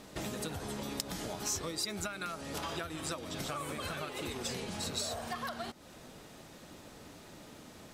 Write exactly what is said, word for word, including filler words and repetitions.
真的不错。哇塞！所以现在呢，压力就在我身上，因为看他踢足球是。